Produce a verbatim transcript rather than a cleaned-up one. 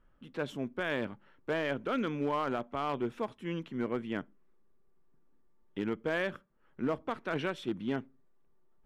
dit à son père, « Père, donne-moi la part de fortune qui me revient. » Et le père leur partagea ses biens.